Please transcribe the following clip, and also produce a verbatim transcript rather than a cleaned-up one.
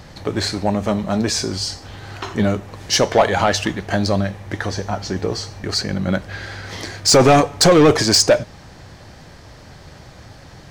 But this is one of them, and this is, you know, shop like your high street depends on it, because it actually does. You'll see in a minute. So the Totally Local is a step